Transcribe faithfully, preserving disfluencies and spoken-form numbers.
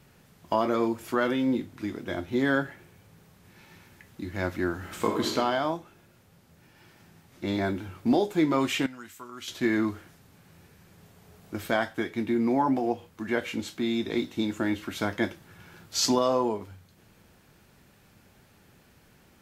auto threading, you leave it down here. You have your focus dial. And multi-motion refers to the fact that it can do normal projection speed, eighteen frames per second, slow of